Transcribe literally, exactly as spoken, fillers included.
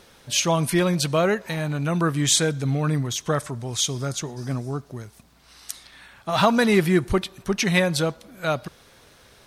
strong feelings about it, and a number of you said the morning was preferable, so that's what we're going to work with. Uh, how many of you, put put your hands up, uh,